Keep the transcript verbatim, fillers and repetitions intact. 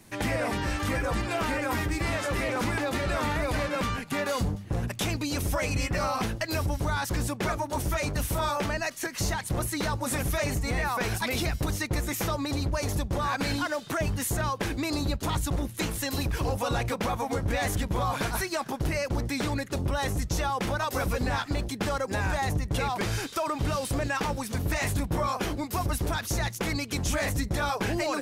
Get him, get him, get him, get him, get him, get him, get him, get him. I can't be afraid at all. I never rise cause a brother will fade to fall. Man, I took shots, but see I wasn't phased it out. I can't push it cause there's so many ways to ball. I mean, I don't break this out. Many impossible feats and leap over like a brother with basketball. See, I'm prepared with the unit to blast it, y'all. But I'd rather not make it thought it was bastard, y'all. Throw them blows, man, I always been faster, bro. When brothers pop shots, then they get drastic, dog.